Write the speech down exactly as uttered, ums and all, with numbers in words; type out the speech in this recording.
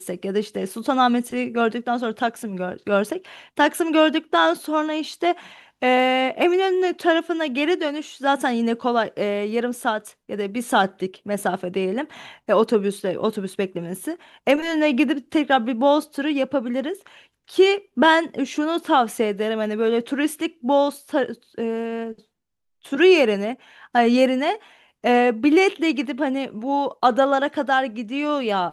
ya da işte Sultanahmet'i gördükten sonra Taksim'i gör- görsek. Taksim gördükten sonra işte e, Eminönü tarafına geri dönüş zaten yine kolay, e, yarım saat ya da bir saatlik mesafe diyelim, e, otobüsle otobüs beklemesi. Eminönü'ne gidip tekrar bir Boğaz turu yapabiliriz. Ki ben şunu tavsiye ederim, hani böyle turistik Boğaz ta- e, turu yerine ay, yerine e, biletle gidip, hani bu adalara kadar gidiyor ya